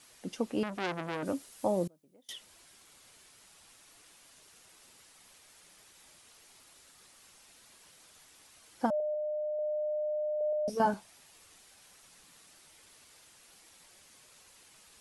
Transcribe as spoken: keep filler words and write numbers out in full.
Çok iyi diyebiliyorum. O olabilir. Tamam. Güzel.